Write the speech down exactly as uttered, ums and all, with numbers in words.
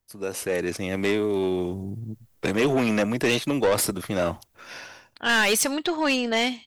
da série, assim, é meio. É meio ruim, né? Muita gente não gosta do final. Ah, isso é muito ruim, né?